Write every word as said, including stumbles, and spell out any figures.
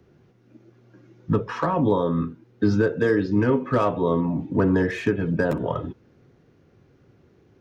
The problem is that there is no problem when there should have been one.